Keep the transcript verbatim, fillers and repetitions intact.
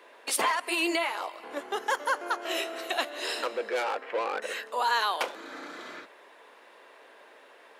He's happy now. I'm the Godfather. Wow.